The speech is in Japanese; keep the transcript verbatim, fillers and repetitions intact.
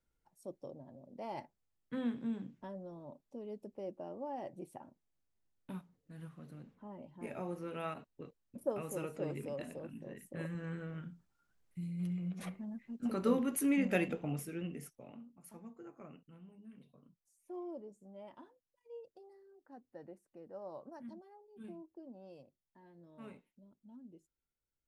外なので、うんうん。あの、トイレットペーパーは持参。あ、なるほど。で、はいはい。青空、そうそう青空トそうイレみたいなそうそう感じで。うーそうそん。へえ。う。なかなかなんちょっと、か動物見れたりとうん。かもするんですか？あ、砂あ、漠だから何もいないのかな。そうですね。あんまりいなかったですけど、まあ、うん。たまにはい。遠くに、あの、はい。な、なんです。